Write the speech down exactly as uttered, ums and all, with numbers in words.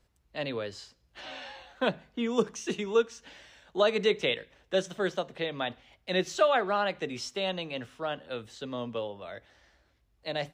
Anyways, he looks he looks like a dictator. That's the first thought that came to mind. And it's so ironic that he's standing in front of Simón Bolívar. And I